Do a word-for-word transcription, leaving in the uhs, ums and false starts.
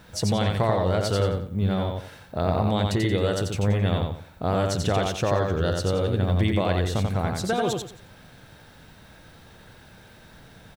That's a Monte Carlo. That's a, you know, uh, a Montego. That's a Torino. Uh, that's a Dodge Charger. That's a, you know, a B-body of some kind. So that was